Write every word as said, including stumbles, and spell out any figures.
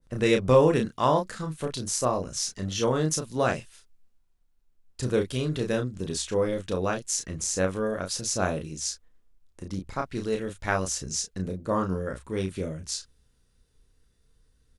and they abode in all comfort and solace and joyance of life, till there came to them the destroyer of delights and severer of societies, the depopulator of palaces and the garnerer of graveyards.